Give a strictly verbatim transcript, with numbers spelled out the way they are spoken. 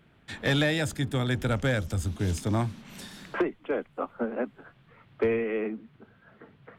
E lei ha scritto una lettera aperta su questo, no? Sì, certo. Eh,